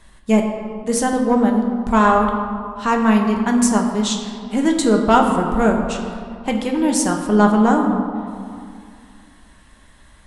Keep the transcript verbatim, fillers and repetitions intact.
Yet this other woman, proud, high-minded, unselfish, hitherto above reproach, had given herself for love alone.